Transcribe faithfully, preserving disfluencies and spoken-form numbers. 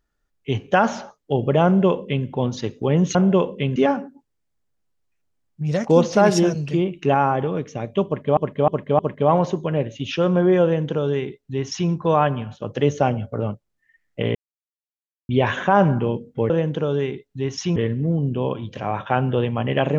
¿Estás obrando en consecuencia en Mirá qué cosa de interesante. que, claro, exacto, porque va, porque va, porque va, porque vamos a suponer, si yo me veo dentro de, de cinco años, o tres años, perdón, eh, viajando por dentro de, de cinco del mundo y trabajando de manera remota,